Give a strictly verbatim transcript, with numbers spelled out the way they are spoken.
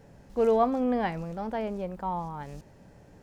กูรู้ว่ามึงเหนื่อยมึงต้องใจเย็นๆก่อน